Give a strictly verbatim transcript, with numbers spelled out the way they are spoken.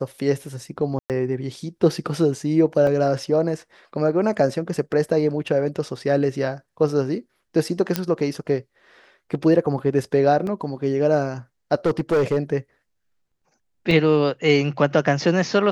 o fiestas así como de, de viejitos y cosas así, o para grabaciones, como alguna canción que se presta ahí mucho a eventos sociales y a cosas así. Entonces siento que eso es lo que hizo que, que pudiera como que despegar, ¿no? Como que llegar a, a todo tipo de gente. Pero eh, en cuanto a canciones, ¿solo